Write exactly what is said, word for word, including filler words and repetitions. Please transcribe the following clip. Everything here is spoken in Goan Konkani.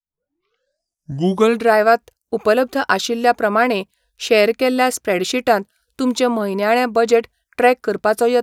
गूगल ड्रायव्हांत उपलब्ध आशिल्ल्या प्रमाणें शेअर केल्ल्या स्प्रेडशीटांत तुमचें म्हयन्याळें बजेट ट्रॅक करपाचो यत्न